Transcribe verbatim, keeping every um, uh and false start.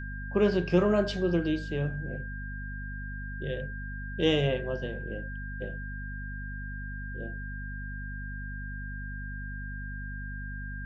그래서 결혼한 친구들도 있어요. 예. 예. 예, 예, 맞아요. 예. 예. 예.